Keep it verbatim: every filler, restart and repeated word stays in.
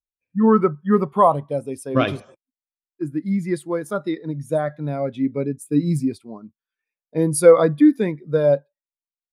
you're the you're the product, as they say, right. which is, is the easiest way. It's not the, an exact analogy, but it's the easiest one. And so I do think that